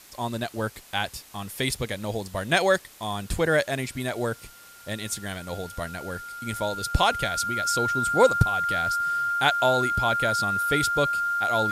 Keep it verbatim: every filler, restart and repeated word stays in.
on the network at on Facebook at No Holds Barred Network, on Twitter at N H B Network, and Instagram at No Holds Barred Network. You can follow this podcast. We got socials for the podcast at All Elite Podcasts on Facebook, at All Elite